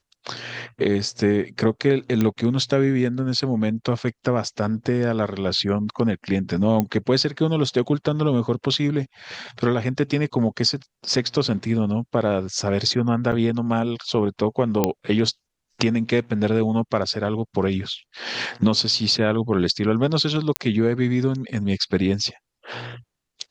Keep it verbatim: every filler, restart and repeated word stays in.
Este, creo que el- el- lo que uno está viviendo en ese momento afecta bastante a la relación con el cliente, ¿no? Aunque puede ser que uno lo esté ocultando lo mejor posible, pero la gente tiene como que ese sexto sentido, ¿no? Para saber si uno anda bien o mal, sobre todo cuando ellos tienen que depender de uno para hacer algo por ellos. No sé si sea algo por el estilo, al menos eso es lo que yo he vivido en en mi experiencia.